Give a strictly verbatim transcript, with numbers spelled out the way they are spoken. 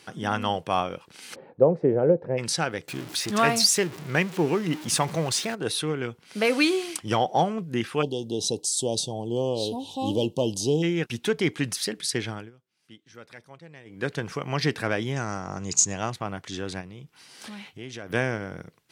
Ils en ont peur. Donc, ces gens-là traînent ça avec eux. Puis c'est ouais. très difficile. Même pour eux, ils sont conscients de ça. Là. Ben oui. Ils ont honte, des fois, de, de cette situation-là. Ils ne veulent pas le dire. Puis tout est plus difficile pour ces gens-là. Puis je vais te raconter une anecdote. Une fois, moi, j'ai travaillé en, en itinérance pendant plusieurs années. Ouais. Et j'avais... Euh,